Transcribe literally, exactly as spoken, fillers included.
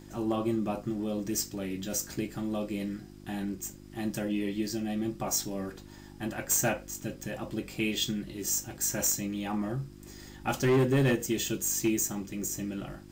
a login button will display. Just click on login and enter your username and password and accept that the application is accessing Yammer. After you did it, you should see something similar.